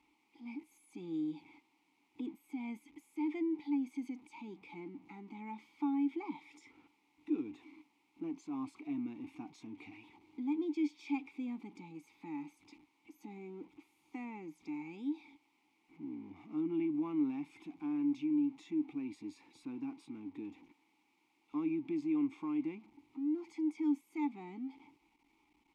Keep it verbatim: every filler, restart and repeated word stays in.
Let's see. It says seven places are taken and there are five left. Good. Let's ask Emma if that's okay. Let me just check the other days first. So, Thursday. Hmm, only one left and you need two places, so that's no good. Are you busy on Friday? Not until seven.